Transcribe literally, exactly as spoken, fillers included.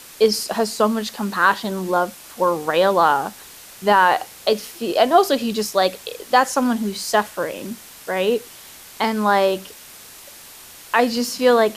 is has so much compassion and love for Rayla that I feel, and also he just like, that's someone who's suffering, right? And like, I just feel like